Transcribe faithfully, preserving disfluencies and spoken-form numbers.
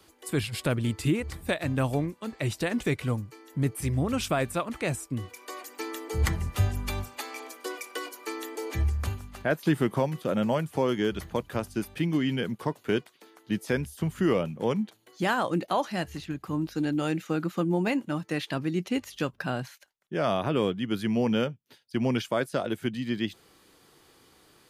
Zwischen Stabilität, Veränderung und echter Entwicklung. Mit Simone Schweizer und Gästen. Herzlich willkommen zu einer neuen Folge des Podcastes Pinguine im Cockpit, Lizenz zum Führen. Und? Ja, und auch herzlich willkommen zu einer neuen Folge von Moment noch, der Stabilitätsjobcast. Ja, hallo, liebe Simone. Simone Schweizer, alle für die, die dich